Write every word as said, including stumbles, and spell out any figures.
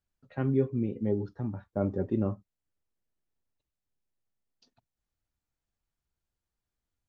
Cambios me, me gustan bastante, a ti no.